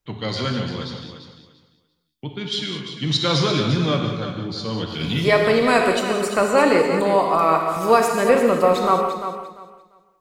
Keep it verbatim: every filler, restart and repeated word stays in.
Указания власти. Вот и все. Им сказали, не надо так голосовать. Они... Я понимаю, почему им сказали, но а, власть, наверное, должна